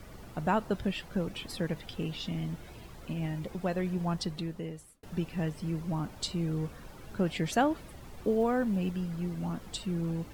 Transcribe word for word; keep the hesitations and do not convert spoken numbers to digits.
about the Push Coach certification and whether you want to do this because you want to coach yourself, or maybe you want to